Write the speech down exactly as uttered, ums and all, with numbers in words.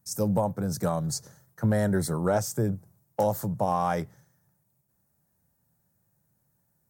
still bumping his gums. Commanders are rested, off a bye.